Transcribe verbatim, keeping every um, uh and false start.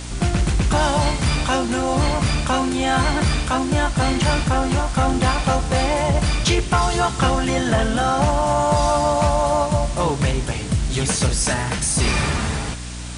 Câu câu nô câu nhá câu nhá câu cho câu yo câu đá câu bé chỉ bao yo câu liên là lô. Oh baby, you're so sexy.